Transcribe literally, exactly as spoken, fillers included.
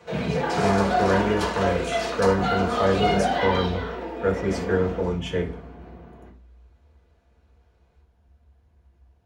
They are perennial plants growing from the fibrous corm, roughly spherical in shape.